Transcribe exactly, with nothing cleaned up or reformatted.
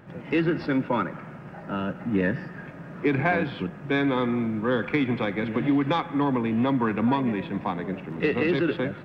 Is it symphonic? Uh, yes. It has been on rare occasions, I guess, but you would not normally number it among the symphonic instruments. Is, is, it,